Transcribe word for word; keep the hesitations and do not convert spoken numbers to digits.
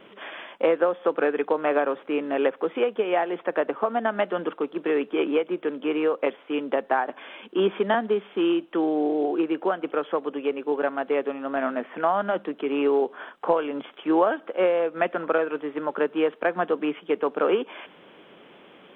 εδώ στο Προεδρικό Μέγαρο στην Λευκοσία και οι άλλοι στα κατεχόμενα με τον τουρκοκύπριο ηγέτη, τον κύριο Ερσίν Τατάρ. Η συνάντηση του ειδικού αντιπροσώπου του Γενικού Γραμματέα των Ηνωμένων Εθνών, του κυρίου Κόλιν Στιούαρτ, με τον Πρόεδρο της Δημοκρατίας πραγματοποιήθηκε το πρωί.